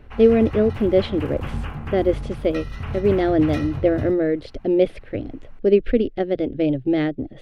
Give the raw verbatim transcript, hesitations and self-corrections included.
They were an ill-conditioned race. That is to say, every now and then there emerged a miscreant with a pretty evident vein of madness.